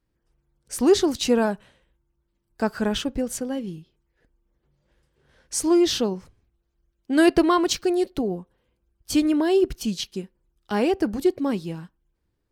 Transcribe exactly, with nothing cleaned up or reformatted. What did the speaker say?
Слышал вчера, как хорошо пел соловей? Слышал. Но это, мамочка, не то. Те не мои птички, а это будет моя.